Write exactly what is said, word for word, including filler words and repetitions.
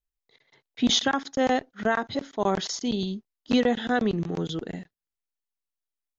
پیشرفت رپ فارسی گیر همین موضوعه